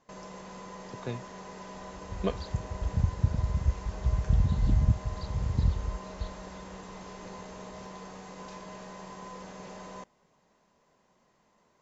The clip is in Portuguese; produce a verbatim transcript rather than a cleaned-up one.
Ok. Mas...